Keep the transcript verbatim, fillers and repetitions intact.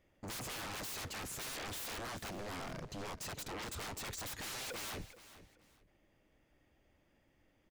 De her tekster, jeg tror, tekster skal